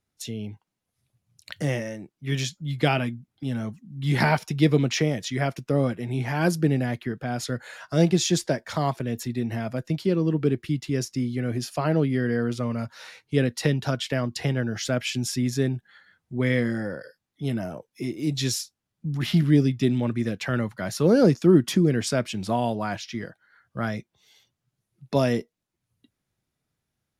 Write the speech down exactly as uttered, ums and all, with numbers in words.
team. And you're just, you gotta, you know, you have to give him a chance. You have to throw it. And he has been an accurate passer. I think it's just that confidence he didn't have. I think he had a little bit of P T S D. You know, his final year at Arizona, he had a ten touchdown, ten interception season where, you know, it, it just, he really didn't want to be that turnover guy. So he only threw two interceptions all last year. Right. But